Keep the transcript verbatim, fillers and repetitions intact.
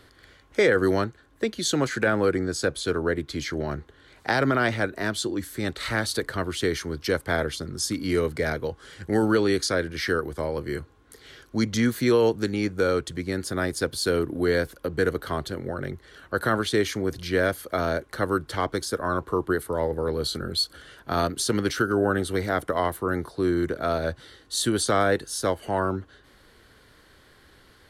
Hey everyone, thank you so much for downloading this episode of Ready Teacher One. Adam and I had an absolutely fantastic conversation with Jeff Patterson, the C E O of Gaggle, and we're really excited to share it with all of you. We do feel the need, though, to begin tonight's episode with a bit of a content warning. Our conversation with Jeff uh, covered topics that aren't appropriate for all of our listeners. Um, some of the trigger warnings we have to offer include uh, suicide, self-harm,